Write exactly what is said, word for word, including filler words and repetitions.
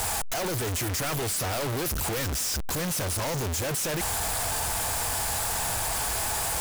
Elevate your travel style with Quince. Quince has all the jet-setting...